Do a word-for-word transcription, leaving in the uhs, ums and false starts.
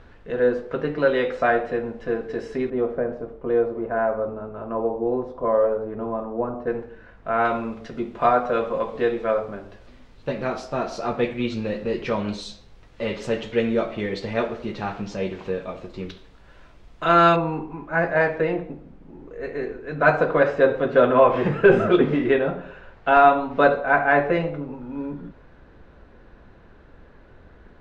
It is particularly exciting to, to see the offensive players we have and, and, and our goal scorers, you know, and wanting um, to be part of, of their development. I think that's that's a big reason that, that John's uh, decided to bring you up here, is to help with the attacking side of the of the team. Um, I, I think it, it, that's a question for John, obviously, you know, um, but I, I think